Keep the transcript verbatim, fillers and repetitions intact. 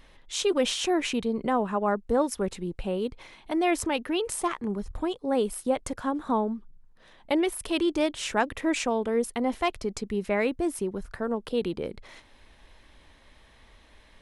She was sure she didn't know how our bills were to be paid, and there's my green satin with point lace yet to come home." And Miss Katydid shrugged her shoulders and affected to be very busy with Colonel Katydid.